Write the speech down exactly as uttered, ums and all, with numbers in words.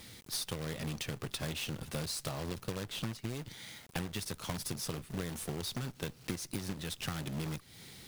story and interpretation of those styles of collections here, and just a constant sort of reinforcement that this isn't just trying to mimic